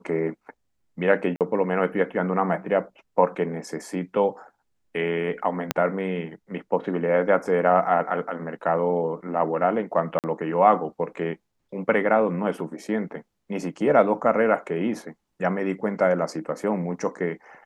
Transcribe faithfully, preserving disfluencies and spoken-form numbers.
que mira que yo por lo menos estoy estudiando una maestría porque necesito eh, aumentar mi- mis posibilidades de acceder a- a- al al mercado laboral en cuanto a lo que yo hago, porque un pregrado no es suficiente, ni siquiera dos carreras que hice. Ya me di cuenta de la situación, muchos que